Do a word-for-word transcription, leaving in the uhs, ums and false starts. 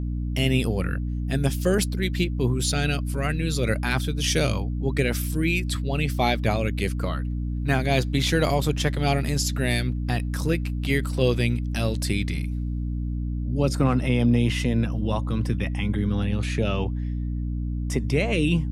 any order. And the first three people who sign up for our newsletter after the show will get a free twenty-five dollars gift card. Now, guys, be sure to also check them out on Instagram at Click Gear Clothing L T D. What's going on, A M Nation? Welcome to the Angry Millennial Show. Today,